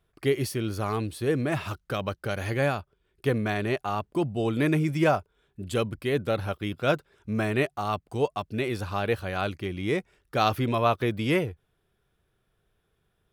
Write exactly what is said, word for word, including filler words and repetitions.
کہ اس الزام سے میں ہکا بکا رہ گیا کہ میں نے آپ کو بولنے نہیں دیا جبکہ درحقیقت میں نے آپ کو اپنے اظہار خیال کے لیے کافی مواقع دیے۔